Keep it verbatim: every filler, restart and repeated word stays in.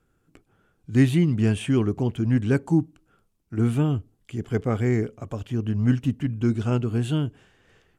désigne bien sûr le contenu de la coupe, le vin qui est préparé à partir d'une multitude de grains de raisin,